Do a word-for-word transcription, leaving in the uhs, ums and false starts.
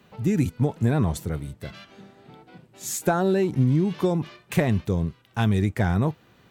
di ritmo nella nostra vita. Stanley Newcomb Kenton, americano,